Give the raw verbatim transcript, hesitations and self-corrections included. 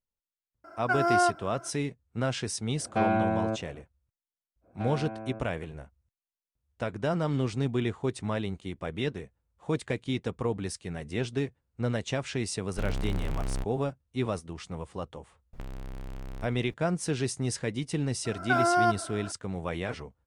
Об этой ситуации наши СМИ скромно умолчали. Может, и правильно. Тогда нам нужны были хоть маленькие победы, хоть какие-то проблески надежды на начавшееся возрождение морского и воздушного флотов. Американцы же снисходительно сердились венесуэльскому вояжу,